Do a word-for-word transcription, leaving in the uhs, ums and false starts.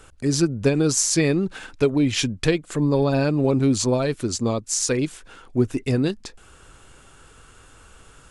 Is it then a sin that we should take from the land one whose life is not safe within it?